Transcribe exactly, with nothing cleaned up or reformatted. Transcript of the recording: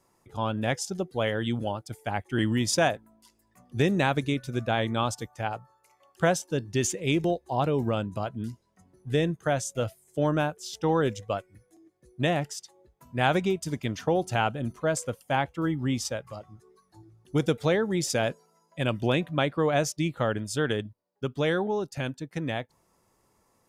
icon next to the player you want to factory reset. Then navigate to the Diagnostic tab. Press the Disable Auto Run button, then press the Format Storage button. Next, navigate to the Control tab and press the Factory Reset button. With the player reset and a blank micro S D card inserted, the player will attempt to connect